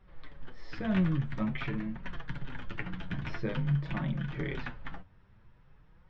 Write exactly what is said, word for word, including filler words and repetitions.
some function at a certain time period.